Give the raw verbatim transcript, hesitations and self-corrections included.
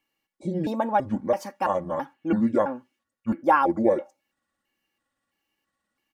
พรุ่งนี้มันวันหยุดราชการนะหรือยังหยุดยาวด้วย